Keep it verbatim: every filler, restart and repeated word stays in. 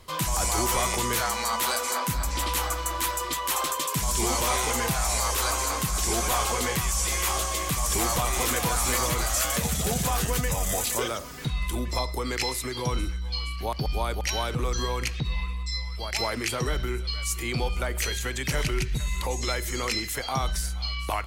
I do fuck with me. Do fuck with me. Do fuck with me. Do fuck with me, bust me gun. Do fuck with me. Do fuck with me, bust me gun. Why, why, why blood run? Why, why me's a rebel? Steam up like fresh vegetable. Thug life, you no need for axe. Bad